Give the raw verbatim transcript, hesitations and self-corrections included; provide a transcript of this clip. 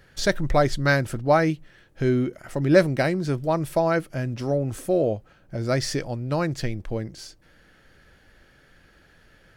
Second place, Manford Way, who from eleven games have won five and drawn four, as they sit on nineteen points.